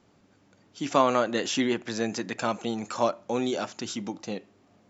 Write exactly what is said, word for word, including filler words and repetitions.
he found out that she represented the company in court only after he booked it